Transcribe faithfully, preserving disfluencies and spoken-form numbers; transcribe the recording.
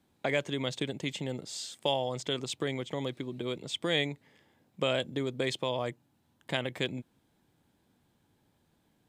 I got to do my student teaching in the fall instead of the spring, which normally people do it in the spring, but do with baseball, I kind of couldn't.